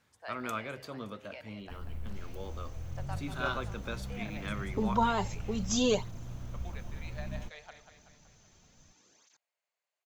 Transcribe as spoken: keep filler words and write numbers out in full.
I don't know, I gotta tell him about that painting on, on your wall though. Steve's got like the best painting ever. You want? Убавь, уйди!